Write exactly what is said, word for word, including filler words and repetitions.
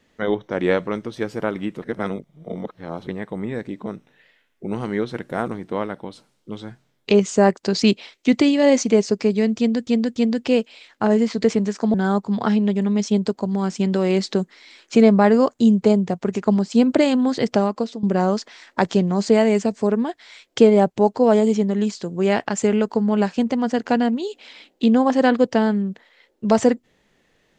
Me gustaría de pronto sí hacer alguito, que tan como que haga pequeña comida aquí con unos amigos cercanos y toda la cosa. No sé. Exacto, sí. Yo te iba a decir eso, que yo entiendo, entiendo, entiendo que a veces tú te sientes como nada, como, ay, no, yo no me siento como haciendo esto. Sin embargo, intenta, porque como siempre hemos estado acostumbrados a que no sea de esa forma, que de a poco vayas diciendo, listo, voy a hacerlo como la gente más cercana a mí y no va a ser algo tan, va a ser